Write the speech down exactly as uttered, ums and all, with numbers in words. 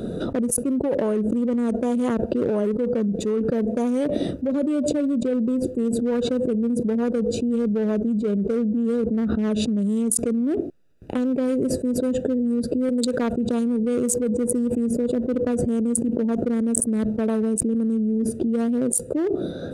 और स्किन को oil free बनाता है, आपके ऑयल को कंट्रोल करता है। बहुत ही अच्छा ये जेल बेस्ड फेस वॉश है। फ्रेग्रेंस बहुत अच्छी है, बहुत ही जेंटल भी है, उतना हार्श नहीं है स्किन में। एंड गाइस इस फेस वॉश को यूज़ किए मुझे काफ़ी टाइम हो गया, इस वजह से ये फेस वॉश अब मेरे पास है नहीं, इसलिए बहुत पुराना स्नैप पड़ा हुआ है, इसलिए मैंने यूज़ किया है इसको।